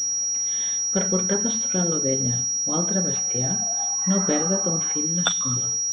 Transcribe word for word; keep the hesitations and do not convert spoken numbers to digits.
Per portar a pasturar l'ovella o altre bestiar, no perdre ton fill l'escola.